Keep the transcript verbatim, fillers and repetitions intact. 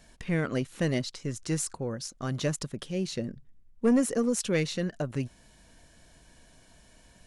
apparently finished his discourse on justification when this illustration of the